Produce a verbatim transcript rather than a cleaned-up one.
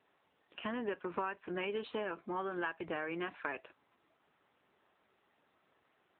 Canada provides a major share of modern lapidary nephrite.